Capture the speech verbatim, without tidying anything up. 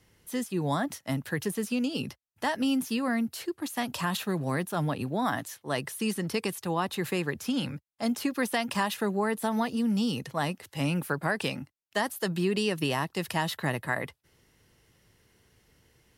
Purchases you want and purchases you need. That means you earn two percent cash rewards on what you want, like season tickets to watch your favorite team, and two percent cash rewards on what you need, like paying for parking. That's the beauty of the Active Cash credit card.